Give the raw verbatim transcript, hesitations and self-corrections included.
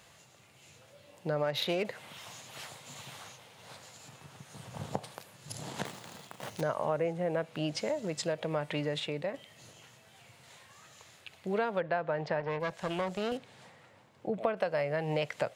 Now my shade. ना orange है ना पीच है, विचला टमाटरी जा शेड है। पूरा वड्डा बंच आ जाएगा, थल्लों दी ऊपर तक आएगा, नेक तक।